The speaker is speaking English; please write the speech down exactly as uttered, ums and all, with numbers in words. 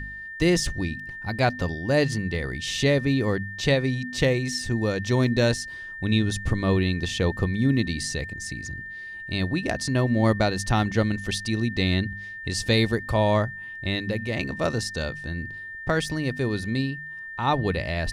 This week, I got the legendary Chevy or Chevy Chase, who uh, joined us when he was promoting the show Community's second season. And we got to know more about his time drumming for Steely Dan, his favorite car, and a gang of other stuff. And personally, if it was me, I would have asked